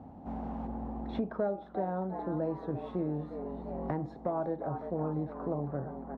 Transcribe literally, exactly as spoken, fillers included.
She crouched down to lace her shoes and spotted a four-leaf clover.